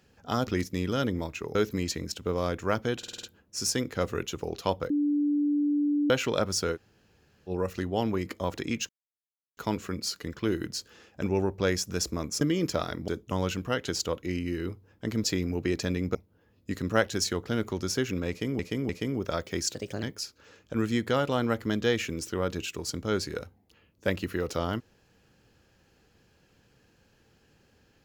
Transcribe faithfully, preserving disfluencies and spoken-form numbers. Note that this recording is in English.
our Complete e-learning module, both meetings to provide rapid, succinct coverage of all topics. Special episode will roughly one week after each conference concludes and will replace this month's. In the meantime, at knowledge and practice dot e u and Kim team will be attending both. You can practice your clinical decision-making making with our case study clinics and review guideline recommendations through our digital symposia. Thank you for your time.